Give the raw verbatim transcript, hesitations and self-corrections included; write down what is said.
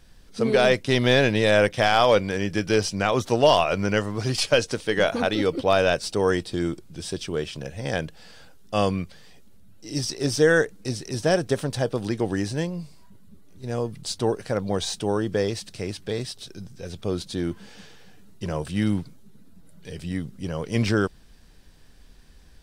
Some mm. guy came in and he had a cow and, and he did this, and that was the law. And then everybody tries to figure out how do you apply that story to the situation at hand. Um, is is there is is that a different type of legal reasoning? You know, story, kind of more story based, case based, as opposed to, you know, if you if you you know injure